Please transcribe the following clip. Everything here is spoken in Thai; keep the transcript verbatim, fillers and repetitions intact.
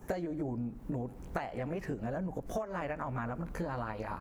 แต่อยู่ๆหนูแตะยังไม่ถึงแล้วหนูก็พ่นลายนั้นออกมาแล้วมันคืออะไรอ่ะ